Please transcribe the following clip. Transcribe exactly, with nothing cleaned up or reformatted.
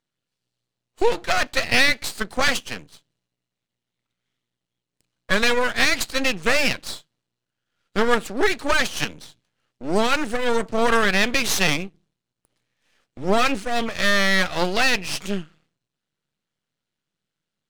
Who got to ask the questions? And they were asked in advance. There were three questions. One from a reporter at N B C, one from an alleged